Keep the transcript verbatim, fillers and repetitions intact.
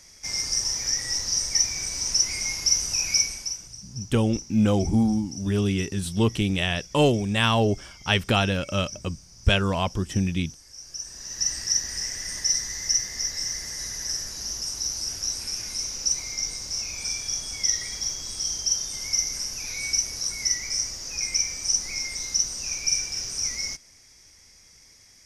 don't know who really is looking at, oh, now I've got a, a, a better opportunity.